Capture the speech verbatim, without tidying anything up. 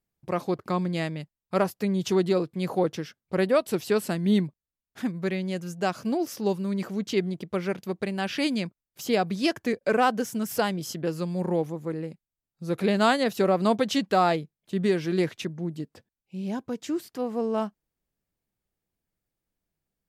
проход камнями, раз ты ничего делать не хочешь. Придется все самим». Брюнет вздохнул, словно у них в учебнике по жертвоприношениям все объекты радостно сами себя замуровывали. «Заклинание все равно почитай, тебе же легче будет». Я почувствовала